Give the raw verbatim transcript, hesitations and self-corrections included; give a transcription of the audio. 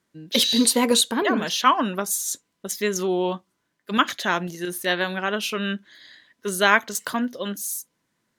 Ich bin schwer gespannt. Ja, mal schauen, was, was wir so gemacht haben dieses Jahr. Wir haben gerade schon gesagt, es kommt uns